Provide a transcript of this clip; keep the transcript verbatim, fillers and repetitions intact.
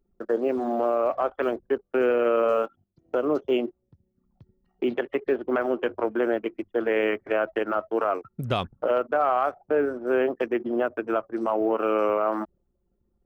să venim astfel încât să nu se intersecteze cu mai multe probleme decât cele create natural. Da. Da, astăzi, încă de dimineață, de la prima oră, am